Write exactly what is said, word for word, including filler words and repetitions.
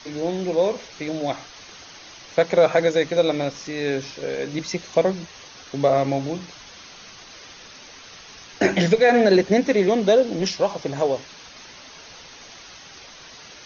مليون دولار في يوم واحد. فاكرة حاجة زي كده لما السي- ديب سيك خرج وبقى موجود؟ الفكرة ان ال اتنين تريليون دولار مش راحوا في الهواء،